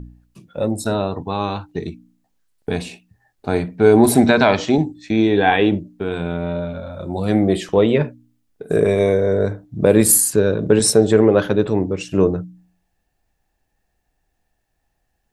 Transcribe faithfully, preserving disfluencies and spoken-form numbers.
خمسة أربعة لإيه؟ ماشي. طيب موسم تلاتة وعشرين في لعيب آه، مهم شوية. آه، باريس آه، باريس سان جيرمان أخدته من برشلونة.